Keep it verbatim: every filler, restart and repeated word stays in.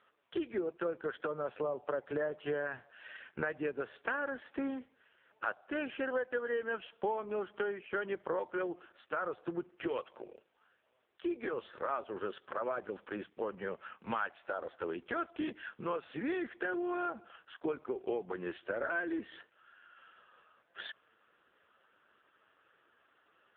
Кигио только что наслал проклятие на деда старосты, а Тещер в это время вспомнил, что еще не проклял старостову тетку. Кигио сразу же спровадил в преисподнюю мать старостовой тетки, но сверх того, сколько оба не старались,